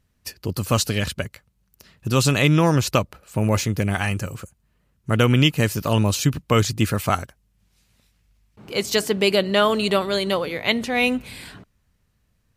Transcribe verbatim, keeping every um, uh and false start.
tot de vaste rechtsback. Het was een enorme stap van Washington naar Eindhoven. Maar Dominique heeft het allemaal super positief ervaren. It's just a big unknown. You don't really know what you're entering.